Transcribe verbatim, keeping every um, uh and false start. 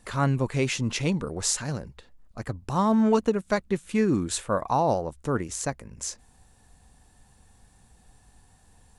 convocation chamber was silent, like a bomb with a defective fuse for all of thirty seconds.